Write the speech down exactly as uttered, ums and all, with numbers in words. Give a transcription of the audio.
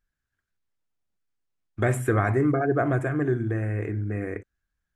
بس بعدين بعد بقى ما تعمل ال ال